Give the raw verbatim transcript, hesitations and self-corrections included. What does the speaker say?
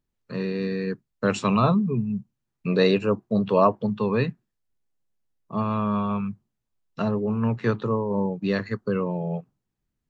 eh, personal, de ir de punto A a punto B. Ah, alguno que otro viaje, pero